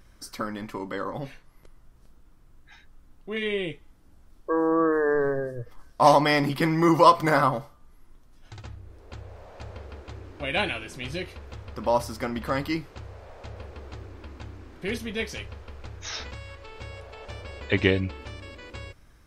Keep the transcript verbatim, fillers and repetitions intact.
is turned into a barrel. Whee! Oh man, he can move up now. Wait, I know this music. The boss is gonna be cranky. Appears to be Dixie. Again.